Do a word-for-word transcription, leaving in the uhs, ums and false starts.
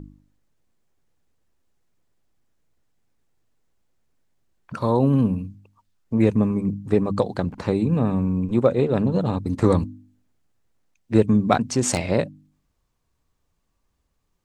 Không, việc mà mình việc mà cậu cảm thấy mà như vậy ấy là nó rất là bình thường. Việc bạn chia sẻ